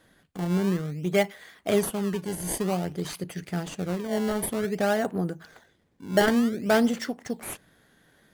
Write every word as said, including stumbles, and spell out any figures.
Anlamıyorum. Bir de en son bir dizisi vardı işte Türkan Şoray'la. Ondan sonra bir daha yapmadı. Ben bence çok çok